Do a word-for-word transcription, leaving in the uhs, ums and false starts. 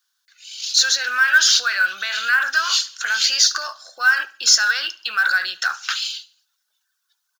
Sus hermanos fueron Bernardo, Francisco, Juan, Isabel y Margarita.